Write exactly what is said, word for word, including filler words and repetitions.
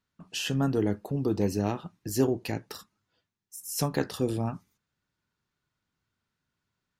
Chemin de la Combe d'Azard, zéro quatre, cent quatre-vingts